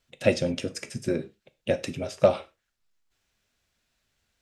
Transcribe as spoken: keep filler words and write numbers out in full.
体調に気をつけつつやっていきますか。